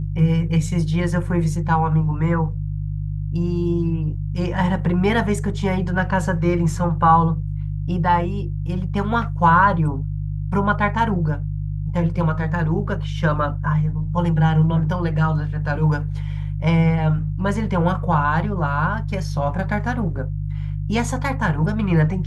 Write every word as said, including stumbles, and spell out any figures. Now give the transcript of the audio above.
É, esses dias eu fui visitar um amigo meu e, e era a primeira vez que eu tinha ido na casa dele em São Paulo. E daí ele tem um aquário para uma tartaruga. Então ele tem uma tartaruga que chama. Ai, eu não vou lembrar o nome tão legal da tartaruga. É, mas ele tem um aquário lá que é só para tartaruga. E essa tartaruga, menina, tem